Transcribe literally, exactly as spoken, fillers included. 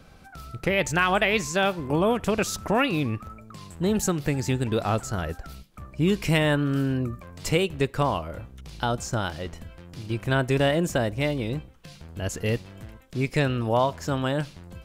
Kids nowadays are glued to the screen. Name some things you can do outside. You can take the car outside. You cannot do that inside, can you? That's it. You can walk somewhere.